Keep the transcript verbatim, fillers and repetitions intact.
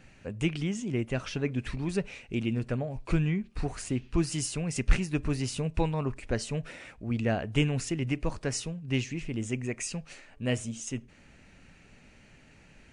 d'église. Il a été archevêque de Toulouse et il est notamment connu pour ses positions et ses prises de position pendant l'occupation où il a dénoncé les déportations des Juifs et les exactions nazies. C'est